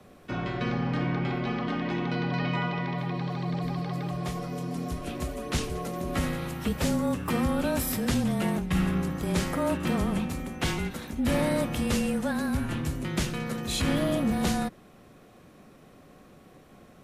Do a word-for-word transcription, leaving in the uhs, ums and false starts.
人を殺すなんてことできはしない